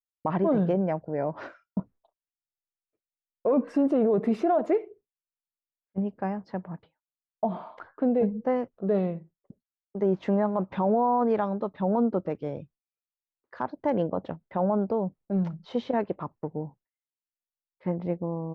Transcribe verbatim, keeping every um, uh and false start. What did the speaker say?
말이 헐. 되겠냐고요. 어, 진짜 이거 어떻게 싫어하지? 그니까요, 제 말이요. 어, 근데, 근데, 네. 근데 이 중요한 건 병원이랑도 병원도 되게 카르텔인 거죠. 병원도 음, 쉬쉬하기 바쁘고. 그리고